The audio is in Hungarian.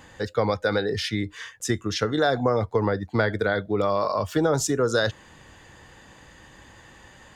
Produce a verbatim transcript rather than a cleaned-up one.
egy kamatemelési ciklus a világban, akkor majd itt megdrágul a, a finanszírozás.